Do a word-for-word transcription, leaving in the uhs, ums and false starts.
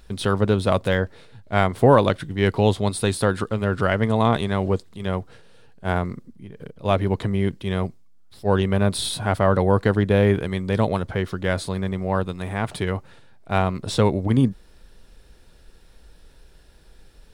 conservatives out there um, for electric vehicles once they start and they're driving a lot, you know, with, you know, um, a lot of people commute, you know, forty minutes, half hour to work every day. I mean, they don't want to pay for gasoline any more than they have to. Um, so we need